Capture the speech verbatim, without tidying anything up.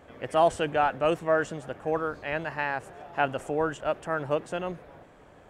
It's also got both versions, the quarter and the half, have the forged upturn hooks in them.